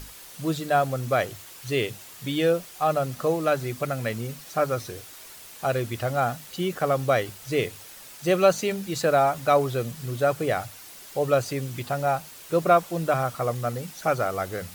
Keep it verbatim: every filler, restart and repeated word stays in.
बुजिना मोनबाय जे बियो आनन्दखौ लाजि फोनांनायनि साजासो आरो बिथाङा थि खालामबाय जे जेब्लासिम इसोरा गावजों नुजाफैया अब्लासिम बिथाङा गोब्राब उनदाहा खालामनानै साजा लागोन।